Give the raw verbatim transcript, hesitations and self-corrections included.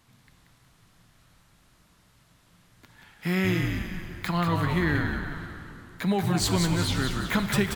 Hey, come on over here. Come over and swim in this river. Come take